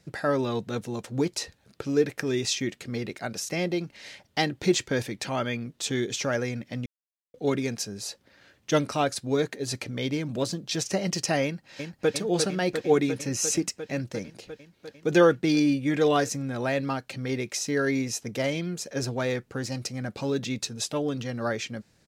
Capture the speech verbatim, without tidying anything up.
unparalleled level of wit, politically astute comedic understanding, and pitch-perfect timing to Australian and New Zealand audiences. John Clarke's work as a comedian wasn't just to entertain, but to also make audiences sit and think. Whether it be utilising the landmark comedic series The Games as a way of presenting an apology to the stolen generation of